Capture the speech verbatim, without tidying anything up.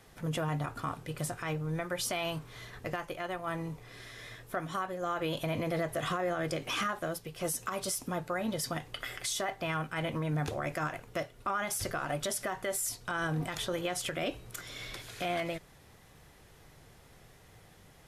from Joann dot com, because I remember saying I got the other one from Hobby Lobby, and it ended up that Hobby Lobby didn't have those because I just, my brain just went shut down. I didn't remember where I got it. But honest to God, I just got this um, actually yesterday, and